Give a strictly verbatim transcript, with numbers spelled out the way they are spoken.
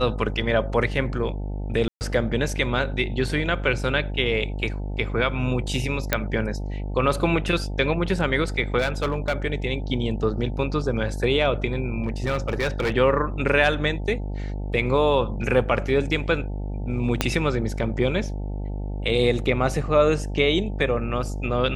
porque mira, por ejemplo, de los campeones que más, de- yo soy una persona que, que, que juega muchísimos campeones. Conozco muchos, tengo muchos amigos que juegan solo un campeón y tienen quinientos mil puntos de maestría o tienen muchísimas partidas, pero yo r- realmente tengo repartido el tiempo en muchísimos de mis campeones. El que más he jugado es Kane, pero no, no,